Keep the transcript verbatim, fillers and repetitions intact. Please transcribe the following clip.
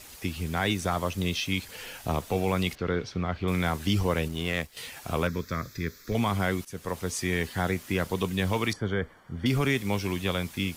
tých najzávažnejších povolaní, ktoré sú náchylné na vyhorenie, lebo tá, tie pomáhajúce profesie, charity a podobne. Hovorí sa, že vyhorieť môžu ľudia len tí,